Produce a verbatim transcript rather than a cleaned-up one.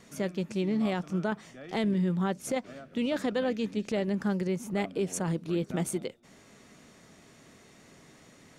Agentliyinin həyatında ən mühüm hadisə Dünya Xəbər Agentliklərinin Konqresinə ev sahibliyi etməsidir.